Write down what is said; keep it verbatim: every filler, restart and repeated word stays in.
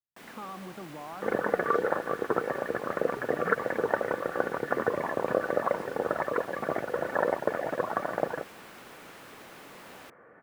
Come with a rod.